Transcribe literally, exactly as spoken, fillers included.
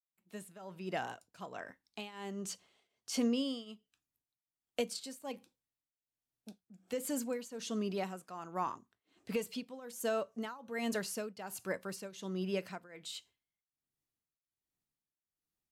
this Velveeta color. And to me, it's just like, this is where social media has gone wrong, because people are so, now brands are so desperate for social media coverage